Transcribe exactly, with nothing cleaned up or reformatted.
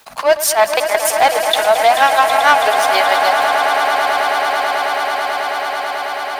Kurzzeitig als Editor mehrerer Fernsehserien.